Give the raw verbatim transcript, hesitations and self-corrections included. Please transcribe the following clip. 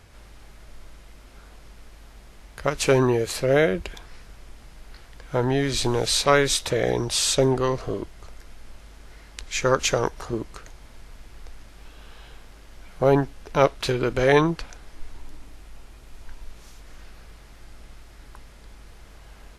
Got a new thread. I'm using a size ten single hook, short chunk hook. Wind up to the bend.